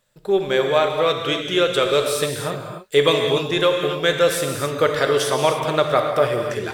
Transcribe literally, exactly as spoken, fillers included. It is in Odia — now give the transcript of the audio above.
କୁ ମେୱାରର ଦ୍ୱିତୀୟ ଜଗତ ସିଂହ ଏବଂ ବୁନ୍ଦୀର ଉମ୍ମେଦ ସିଂହଙ୍କ ଠାରୁ ସମର୍ଥନ ପ୍ରାପ୍ତ ହେଉଥିଲା ।